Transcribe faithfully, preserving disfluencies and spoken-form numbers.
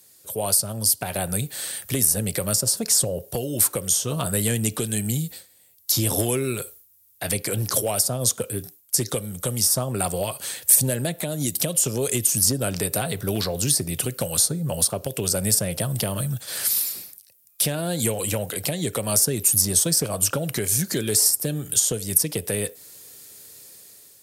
croissance par année. Puis là, ils disaient, mais comment ça se fait qu'ils sont pauvres comme ça en ayant une économie qui roule avec une croissance comme, comme il semble l'avoir. Finalement, quand, il, quand tu vas étudier dans le détail, puis là, aujourd'hui, c'est des trucs qu'on sait, mais on se rapporte aux années cinquante quand même. Quand, ils ont, ils ont, quand il a commencé à étudier ça, il s'est rendu compte que vu que le système soviétique était